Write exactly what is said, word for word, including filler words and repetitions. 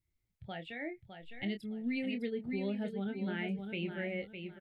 pleasure, pleasure, and it's really, really cool. It has one of my favorite, favorite